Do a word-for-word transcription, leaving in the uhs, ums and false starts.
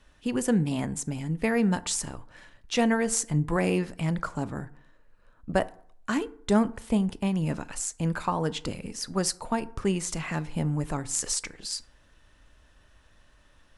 He was a man's man, very much so, generous and brave and clever. But I don't think any of us in college days was quite pleased to have him with our sisters.